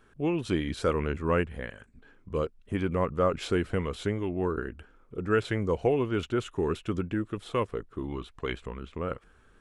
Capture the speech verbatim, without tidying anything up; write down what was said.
Wolsey sat on his right hand, but he did not vouchsafe him a single word, addressing the whole of his discourse to the Duke of Suffolk, who was placed on his left.